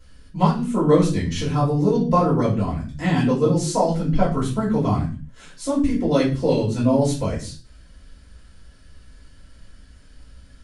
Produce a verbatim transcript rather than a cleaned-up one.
Mutton for roasting should have a little butter rubbed on it and a little salt and pepper sprinkled on it. Some people like cloves and allspice.